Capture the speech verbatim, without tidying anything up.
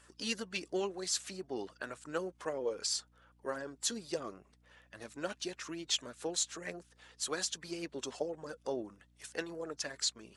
Either be always feeble and of no prowess, or I am too young, and have not yet reached my full strength, so as to be able to hold my own if anyone attacks me.